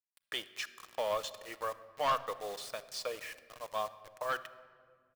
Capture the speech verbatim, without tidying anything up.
speech caused a remarkable sensation among the party.